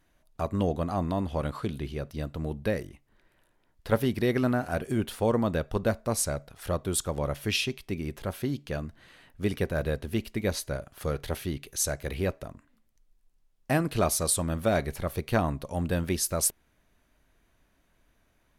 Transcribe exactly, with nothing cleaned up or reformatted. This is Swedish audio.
att någon annan har en skyldighet gentemot dig. Trafikreglerna är utformade på detta sätt för att du ska vara försiktig i trafiken, vilket är det viktigaste för trafiksäkerheten. En klassas som en vägtrafikant om den vistas